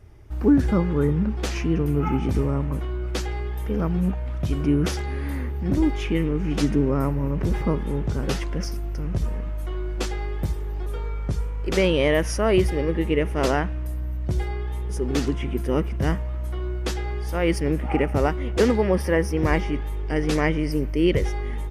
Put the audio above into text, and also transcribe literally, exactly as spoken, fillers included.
Por favor, não tira o meu vídeo do ar, mano. Pelo amor de Deus, não tira meu vídeo do ar, mano. Por favor, cara, eu te peço tanto, velho. E bem, era só isso mesmo que eu queria falar sobre o do TikTok, tá? Só isso mesmo que eu queria falar. Eu não vou mostrar as imagens, as imagens inteiras,